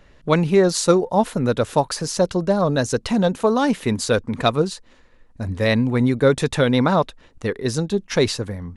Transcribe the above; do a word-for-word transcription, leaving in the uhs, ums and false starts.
One hears so often that a fox has settled down as a tenant for life in certain covers, and then when you go to turn him out, there isn't a trace of him.